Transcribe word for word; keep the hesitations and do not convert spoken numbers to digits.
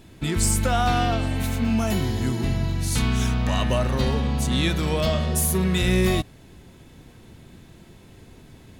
Не встав, молюсь, побороть едва сумею.